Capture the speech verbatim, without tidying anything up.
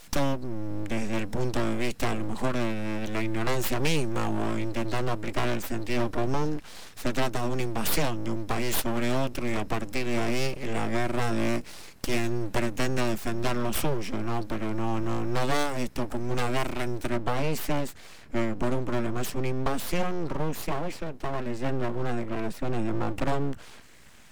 desde el punto de vista a lo mejor de la ignorancia misma o intentando aplicar el sentido común, se trata de una invasión de un país sobre otro y a partir de ahí la guerra de quien pretende defender lo suyo, ¿no? Pero no, no, no da esto como una guerra entre países eh, por un problema, es una invasión. Rusia, hoy yo estaba leyendo algunas declaraciones de Macron